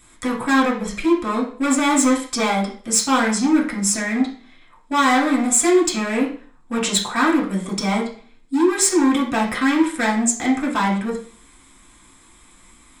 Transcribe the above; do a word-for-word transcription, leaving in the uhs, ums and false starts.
though crowded with people, was as if dead, as far as you were concerned, while in the cemetery, which is crowded with the dead, you were saluted by kind friends and provided with